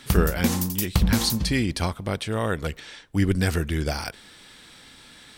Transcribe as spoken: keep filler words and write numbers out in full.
for, and you can have some tea, talk about your art. Like, we would never do that.